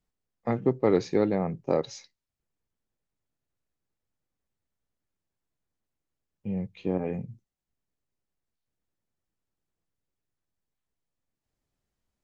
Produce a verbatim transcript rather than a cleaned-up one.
Algo parecido a levantarse. Y aquí hay